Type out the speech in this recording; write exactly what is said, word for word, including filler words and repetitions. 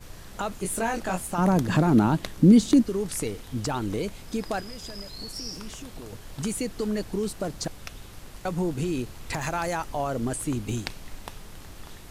अब इस्राएल का सारा घराना निश्चित रूप से जान ले कि परमेश्वर ने उसी यीशु को जिसे तुमने क्रूस पर प्रभु भी ठहराया और मसीह भी।